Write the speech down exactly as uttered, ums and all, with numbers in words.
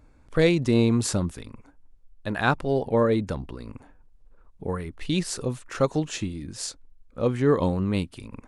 Pray Dame something, an apple or a dumpling, or a piece of truckle cheese of your own making.